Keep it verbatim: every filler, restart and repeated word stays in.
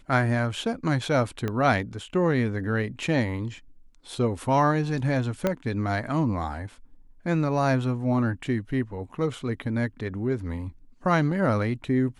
I have set myself to write the story of the great change, so far as it has affected my own life and the lives of one or two people closely connected with me, primarily to